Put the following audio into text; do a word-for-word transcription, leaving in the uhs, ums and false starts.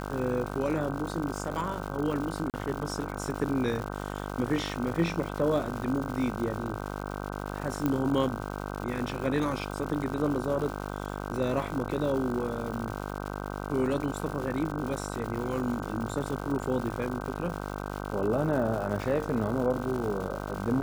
آه، في ولا موسم من السبعة، فهو الموسم الأخير بس اللي حسيت إن مفيش مفيش محتوى قدموه جديد يعني. حاسس إن هما يعني شغالين على الشخصيات الجديدة اللي ظهرت زي رحمة كده و وولاد مصطفى غريب وبس، يعني هو الم- المسلسل كله فاضي، فاهم الفكرة؟ والله انا انا شايف ان هما برضو قدموا